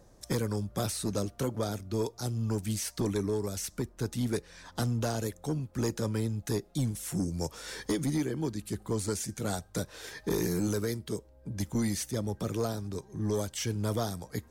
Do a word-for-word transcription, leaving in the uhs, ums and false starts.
Erano un passo dal traguardo, hanno visto le loro aspettative andare completamente in fumo e vi diremo di che cosa si tratta. Eh, l'evento di cui stiamo parlando, lo accennavamo, è